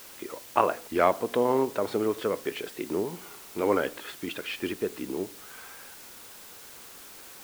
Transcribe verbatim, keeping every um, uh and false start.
Jo, ale já potom, tam jsem byl třeba pět šest týdnů, nebo ne, spíš tak čtyři pět týdnů.